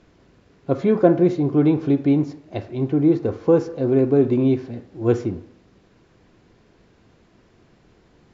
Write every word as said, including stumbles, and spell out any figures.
a few countries including Philippines have introduced the first available dengue vaccine